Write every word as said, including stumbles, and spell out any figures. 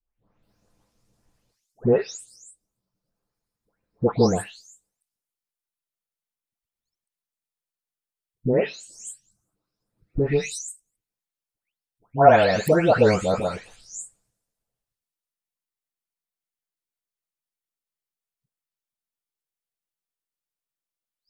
¿Ves? Recula. ¿Ves? ¿Ves? Ahora, a ver, ¿cuál es la pregunta otra vez?